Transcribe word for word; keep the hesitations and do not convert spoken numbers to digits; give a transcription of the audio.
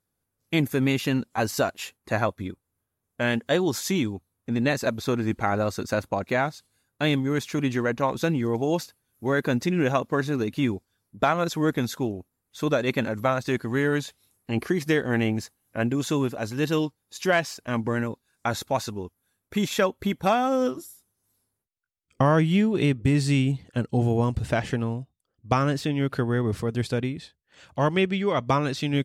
information as such to help you. And I will see you in the next episode of the Parallel Success Podcast. I am yours truly, Jared Thompson, your host, where I continue to help persons like you balance work and school so that they can advance their careers, increase their earnings, and do so with as little stress and burnout as possible. Peace out, peoples! Are you a busy and overwhelmed professional balancing your career with further studies? Or maybe you are balancing your